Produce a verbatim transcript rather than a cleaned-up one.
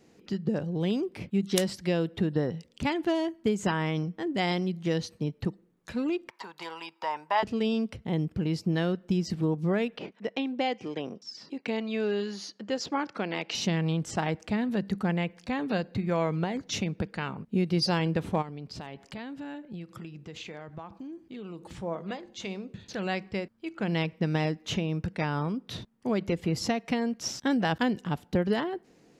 to the link, you just go to the Canva design and then you just need to click to delete the embed link, and please note this will break the embed links. You can use the Smart Connection inside Canva to connect Canva to your MailChimp account. You design the form inside Canva, you click the share button, you look for MailChimp, select it, you connect the MailChimp account, wait a few seconds, and after that,